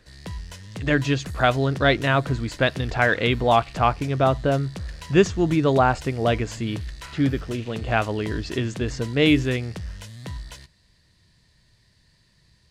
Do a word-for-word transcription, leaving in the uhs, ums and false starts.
they're just prevalent right now because we spent an entire A block talking about them. This will be the lasting legacy to the Cleveland Cavaliers, is this amazing